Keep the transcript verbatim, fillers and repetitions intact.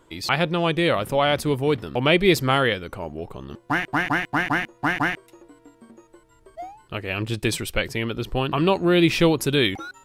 I had no idea. I thought I had to avoid them. Or maybe it's Mario that can't walk on them. Okay, I'm just disrespecting him at this point. I'm not really sure what to do.